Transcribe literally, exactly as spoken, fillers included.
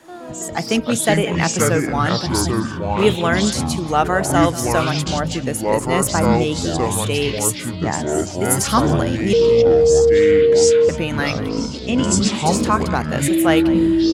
I think we said it in episode one, but we have learned to love ourselves so much more through this business by making mistakes. Yes, it's humbling. Being like, any, we just talked about this. It's like